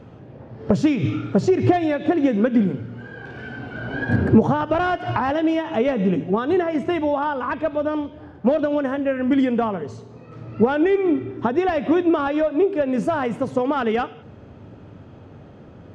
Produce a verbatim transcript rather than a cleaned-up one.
بشير بشير كان كليد مدلين مخابرات عالمية أيادلي وانين هيستيبوها العكب بدن more than one hundred million dollars وانين هدي لا يكود ما هيو نينك النساء هيست الصومالية